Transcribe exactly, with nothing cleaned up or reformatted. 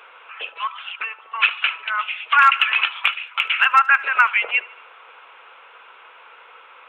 Leva descendo a avenida.